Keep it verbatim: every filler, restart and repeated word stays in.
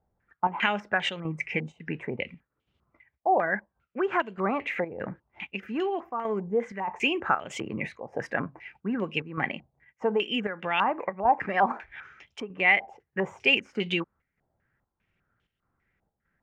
on how special needs kids should be treated. Or we have a grant for you. If you will follow this vaccine policy in your school system, we will give you money. So they either bribe or blackmail to get the states to do